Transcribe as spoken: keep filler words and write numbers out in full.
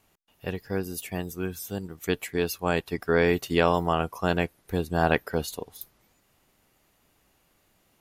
It occurs as translucent vitreous white to grey to yellow monoclinic prismatic crystals.